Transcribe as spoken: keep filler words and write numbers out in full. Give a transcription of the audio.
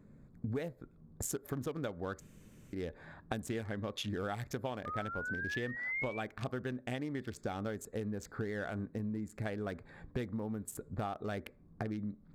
with from someone that works media and seeing how much you're active on it, it kind of puts me to shame. But like, have there been any major standouts in this career and in these kind of like big moments that like, I mean,